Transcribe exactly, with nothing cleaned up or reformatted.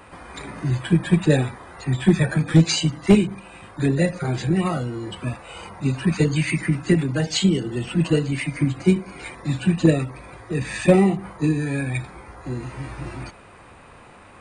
Toute, toute, la, toute la complexité de l'être en général, de toute la difficulté de bâtir, de toute la difficulté, de toute la fin... Euh, euh,